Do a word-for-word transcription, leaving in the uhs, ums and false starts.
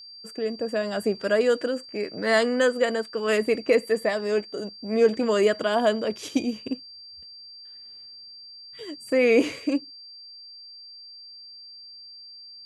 Los clientes se ven así, pero hay otros que me dan unas ganas como de decir que este sea mi, ulti- mi último día trabajando aquí. Sí.